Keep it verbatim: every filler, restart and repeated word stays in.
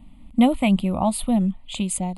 "No, thank you, I'll swim," she said.